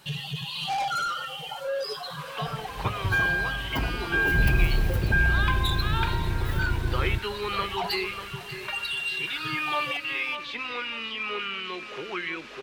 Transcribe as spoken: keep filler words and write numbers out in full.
大道などで塵にまみれ一文二文の効力